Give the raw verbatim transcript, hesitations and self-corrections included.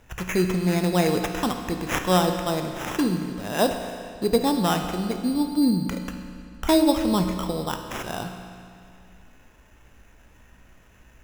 The creeping man away, which cannot be described by any soothing word, you began writing that you were wounded. Pray what am I to call that, sir?